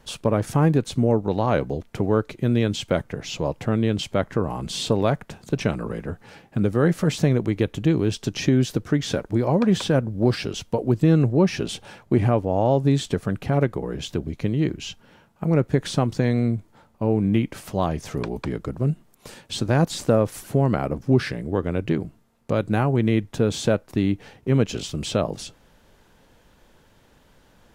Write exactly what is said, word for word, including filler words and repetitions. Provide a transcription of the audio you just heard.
but I find it's more reliable to work in the inspector. So I'll turn the inspector on, select the generator, and the very first thing that we get to do is to choose the preset. We already said whooshes, but within whooshes, we have all these different categories that we can use. I'm going to pick something, oh, neat fly-through will be a good one. So that's the format of whooshing we're going to do. But now we need to set the images themselves.